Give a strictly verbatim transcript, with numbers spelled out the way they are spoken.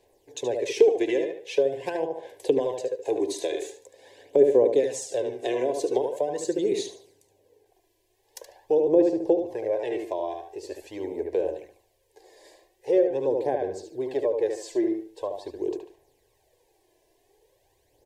to make a short video showing how to light a wood stove, both for our guests and anyone else that might find this of use. Well, the most important thing about any fire is the fuel you're burning. Here at the Log Cabins, we give our guests three types of wood.